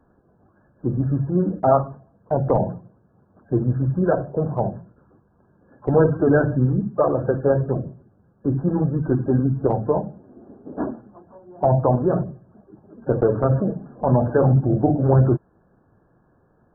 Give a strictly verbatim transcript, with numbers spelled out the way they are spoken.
c'est difficile à entendre, c'est difficile à comprendre. Comment est-ce que l'infini parle à sa création? Et qui nous dit que celui qui entend, entend bien? Ça peut être un fou, on enferme pour beaucoup moins que